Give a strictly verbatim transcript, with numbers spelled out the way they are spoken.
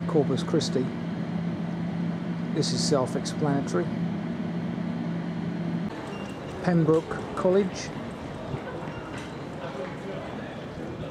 Corpus Christi. This is self-explanatory. Pembroke College.